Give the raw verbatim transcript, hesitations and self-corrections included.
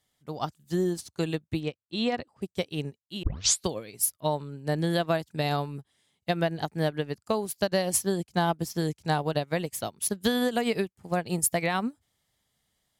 då att vi skulle be er skicka in er stories om när ni har varit med om ja, men att ni har blivit ghostade, svikna, besvikna, whatever liksom. Så vi la ju ut på vår Instagram